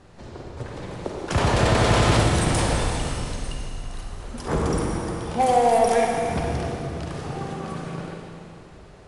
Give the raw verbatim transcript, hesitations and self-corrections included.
Joder.